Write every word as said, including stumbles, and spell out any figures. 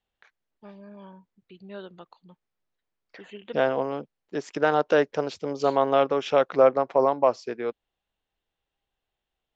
Ha, bilmiyordum bak onu. Üzüldüm. Yani onu eskiden hatta ilk tanıştığımız zamanlarda o şarkılardan falan bahsediyordu.